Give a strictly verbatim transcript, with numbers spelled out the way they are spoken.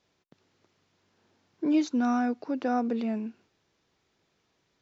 не знаю куда блин